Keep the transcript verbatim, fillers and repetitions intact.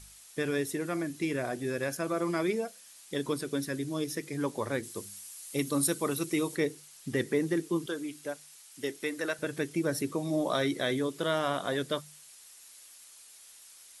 pero decir una mentira ayudaría a salvar una vida, el consecuencialismo dice que es lo correcto. Entonces, por eso te digo que depende del punto de vista, depende de la perspectiva, así como hay, hay otra, hay otra